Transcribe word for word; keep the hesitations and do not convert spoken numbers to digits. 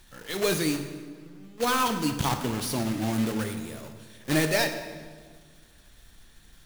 It was a wildly popular song on the radio. And at that